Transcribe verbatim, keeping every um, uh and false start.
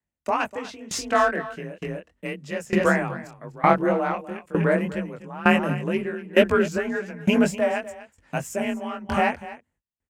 Fly Fishing Starter Kit at Jesse Brown's, a rod reel outfit for Redington with line and leader, nippers, zingers, and hemostats, a San Juan pack,